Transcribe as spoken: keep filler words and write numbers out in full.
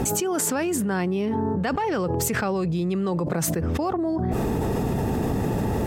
Стила свои знания, добавила к психологии немного простых формул